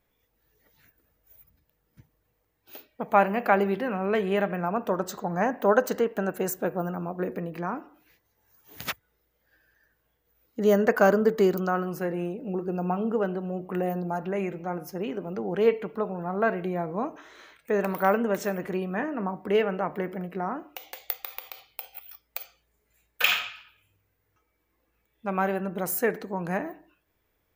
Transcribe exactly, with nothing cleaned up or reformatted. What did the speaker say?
இப்போ பாருங்கள், கழுவிட்டு நல்லா ஈரம் இல்லாமல் தொடச்சிக்கோங்க. தொடச்சிட்டு இப்போ இந்த ஃபேஸ் பேக் வந்து நம்ம அப்ளை பண்ணிக்கலாம். இது எந்த கருந்துட்டு இருந்தாலும் சரி, உங்களுக்கு இந்த மங்கு வந்து மூக்கில் இந்த மாதிரிலாம் இருந்தாலும் சரி, இது வந்து ஒரே ட்ரிப்பில் உங்களுக்கு நல்லா ரெடி ஆகும். இப்போ இதை நம்ம கலந்து வச்ச அந்த க்ரீமை நம்ம அப்படியே வந்து அப்ளை பண்ணிக்கலாம். இந்த மாதிரி வந்து ப்ரஷ் எடுத்துக்கோங்க.